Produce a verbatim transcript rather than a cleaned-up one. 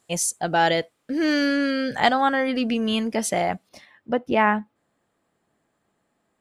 is about it. Hmm, I don't want to really be mean kasi, but yeah,